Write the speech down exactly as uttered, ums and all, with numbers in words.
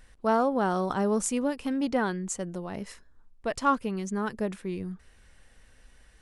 "Well, well, I will see what can be done," said the wife, "but talking is not good for you."